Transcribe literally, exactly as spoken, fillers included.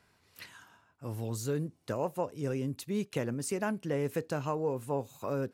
Hvor sunt da, for irgendwie können wir sie dann leben, da over